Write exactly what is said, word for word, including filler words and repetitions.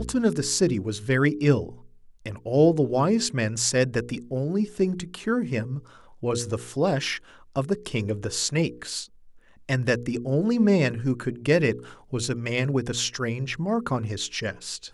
The Sultan of the city was very ill, and all the wise men said that the only thing to cure him was the flesh of the king of the snakes, and that the only man who could get it was a man with a strange mark on his chest.